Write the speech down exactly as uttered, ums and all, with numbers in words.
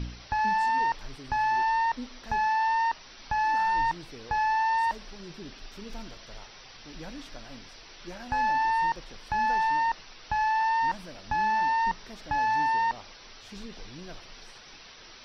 大切にする、一回今ある人生を最高に生きるって決めたんだったらもうやるしかないんですよ。やらないなんて選択肢は存在しない。なぜならみんなの一回しかない人生が主人公みんなだからです。